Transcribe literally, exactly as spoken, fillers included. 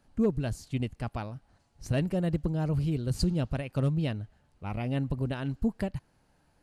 dua belas unit kapal. Selain karena dipengaruhi lesunya perekonomian, larangan penggunaan pukat